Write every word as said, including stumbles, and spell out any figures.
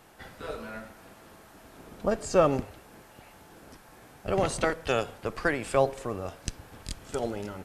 Doesn't matter. Let's, um, I don't want to start the, the pretty felt for the filming on